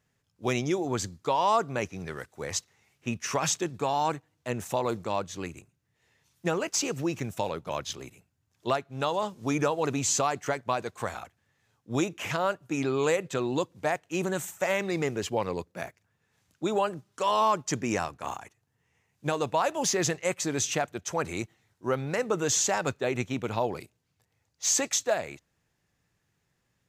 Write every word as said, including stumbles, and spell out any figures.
When he knew it was God making the request, he trusted God and followed God's leading. Now, let's see if we can follow God's leading. Like Noah, we don't want to be sidetracked by the crowd. We can't be led to look back, even if family members want to look back. We want God to be our guide. Now, the Bible says in Exodus chapter twenty, remember the Sabbath day to keep it holy. Six days.